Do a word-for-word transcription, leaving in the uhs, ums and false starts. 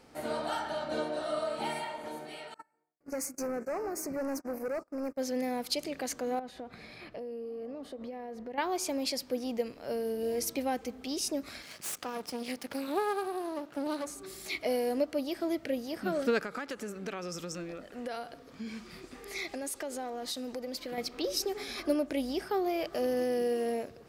Я сиділа вдома, собі у нас був урок, мені подзвонила вчителька, сказала, що, ну, щоб я збиралася, ми зараз поїдемо співати пісню з Катю. Я така, а клас. Ми поїхали, приїхали. Хто така Катя, ти одразу зрозуміла? Так. Да. Вона сказала, що ми будемо співати пісню, ну ми приїхали,